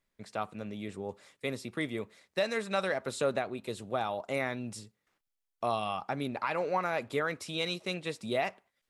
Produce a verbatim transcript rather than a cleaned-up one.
stuff and then the usual fantasy preview. Then there's another episode that week as well. And uh, I mean, I don't want to guarantee anything just yet,